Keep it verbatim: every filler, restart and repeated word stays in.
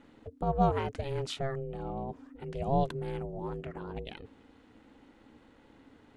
Bobo had to answer no, and the old man wandered on again.